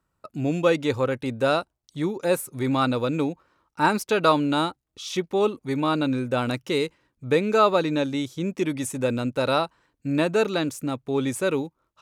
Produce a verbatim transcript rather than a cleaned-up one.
ಮುಂಬೈಗೆ ಹೊರಟಿದ್ದ ಯುಎಸ್ ವಿಮಾನವನ್ನು ಆಮ್ಸ್ಟರ್ಡ್ಯಾಮ್ನ ಶಿಪೋಲ್ ವಿಮಾನ ನಿಲ್ದಾಣಕ್ಕೆ ಬೆಂಗಾವಲಿನಲ್ಲಿ ಹಿಂತಿರುಗಿಸಿದ ನಂತರ ನೆದರ್ಲೆಂಡ್ಸ್ನ ಪೊಲೀಸರು